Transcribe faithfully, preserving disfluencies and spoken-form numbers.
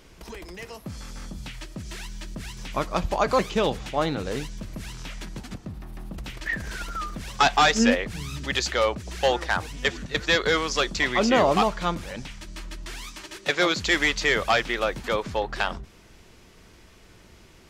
Quick, nigga. I, I, I got a kill, finally. I, I say, we just go full camp. If if there, it was like two v two... Oh no, I'm I, not camping. If it was two v two, I'd be like, go full camp.